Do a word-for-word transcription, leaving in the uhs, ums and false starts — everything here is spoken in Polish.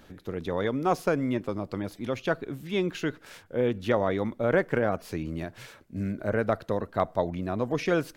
które działają nasennie, to natomiast w ilościach większych działają rekreacyjnie. Redaktorka Paulina Nowosielska